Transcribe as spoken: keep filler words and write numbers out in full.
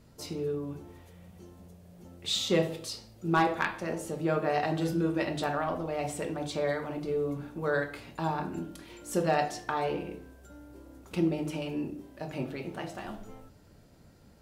to shift my practice of yoga and just movement in general, the way I sit in my chair when I do work, um, so that I can maintain a pain-free lifestyle.